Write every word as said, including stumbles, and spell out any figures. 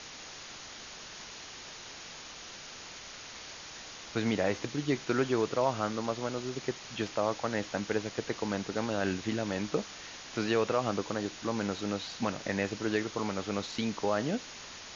Pues mira, este proyecto lo llevo trabajando más o menos desde que yo estaba con esta empresa que te comento que me da el filamento. Entonces llevo trabajando con ellos por lo menos unos, bueno, en ese proyecto por lo menos unos cinco años.